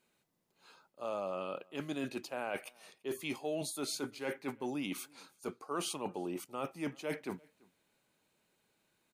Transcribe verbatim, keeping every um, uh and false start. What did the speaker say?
uh, imminent attack if he holds the subjective belief, the personal belief, not the objective